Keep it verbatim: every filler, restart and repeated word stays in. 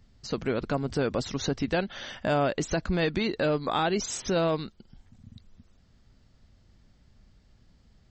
სოფრივად გამოძევებას რუსეთიდან. ეს საქმეები არის